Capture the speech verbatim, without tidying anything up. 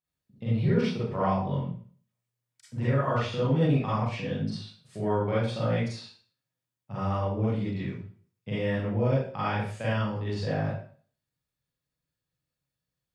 And here's the problem. There are so many options for websites. Uh, what do you do? And what I've found is that